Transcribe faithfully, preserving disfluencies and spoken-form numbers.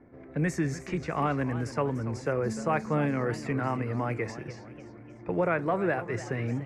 And this is Keetchee Island in the Solomons, so a cyclone or a tsunami are my guesses. But what I love about this scene